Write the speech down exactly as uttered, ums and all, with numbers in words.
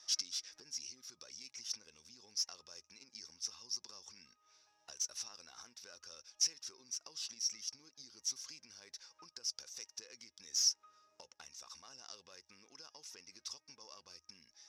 Stich, wenn Sie Hilfe bei jeglichen Renovierungsarbeiten in Ihrem Zuhause brauchen. Als erfahrener Handwerker zählt für uns ausschließlich nur Ihre Zufriedenheit und das perfekte Ergebnis. Ob einfach Malerarbeiten oder aufwendige Trockenbauarbeiten,